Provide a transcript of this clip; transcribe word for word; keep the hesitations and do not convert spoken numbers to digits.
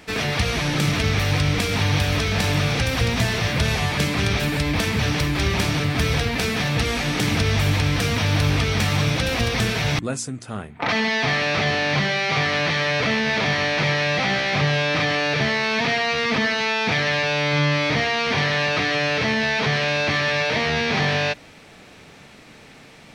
Lesson time.